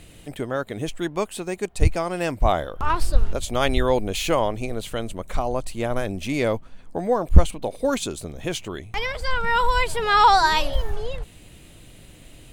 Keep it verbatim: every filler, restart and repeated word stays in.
to American history books so they could take on an empire. Awesome. That's nine-year-old Nishan. He and his friends Makala, Tiana, and Gio were more impressed with the horses than the history. I never saw a real horse in my whole life.